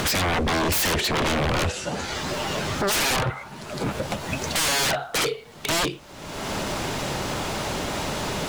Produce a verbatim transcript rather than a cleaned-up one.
seemingly be safe to begin with. Now, uh, it, it,